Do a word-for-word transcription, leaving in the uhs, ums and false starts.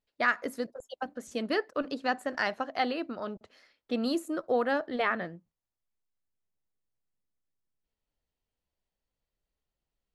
Ja, es wird passieren, was passieren wird und ich werde es dann einfach erleben und genießen oder lernen.